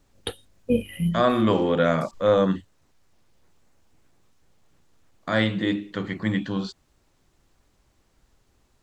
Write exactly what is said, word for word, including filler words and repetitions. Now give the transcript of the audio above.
E- Allora, ehm, hai detto che quindi tu